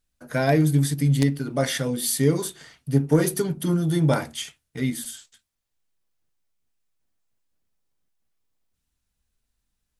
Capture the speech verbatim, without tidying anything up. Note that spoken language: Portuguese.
lacaios, daí você tem direito a baixar os seus, depois tem um turno do embate. É isso.